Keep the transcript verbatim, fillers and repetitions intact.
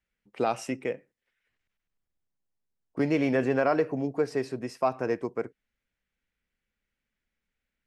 classiche. Quindi in linea generale comunque sei soddisfatta del tuo percorso?